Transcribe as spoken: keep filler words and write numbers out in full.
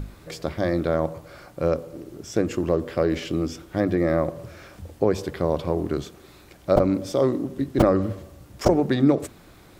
To hand out uh, central locations, handing out Oyster card holders. Um, so, you know, probably not